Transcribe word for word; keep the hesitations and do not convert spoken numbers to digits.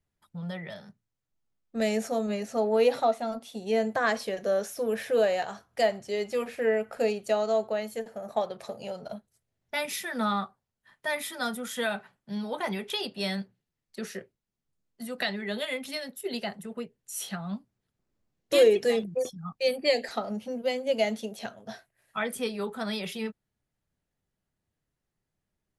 同的人。没错，没错，我也好想体验大学的宿舍呀，感觉就是可以交到关系很好的朋友呢。但是呢，但是呢，就是嗯，我感觉这边就是就感觉人跟人之间的距离感就会强，边界感对对，边很强。边界感，边界感挺强的。而且有可能也是因为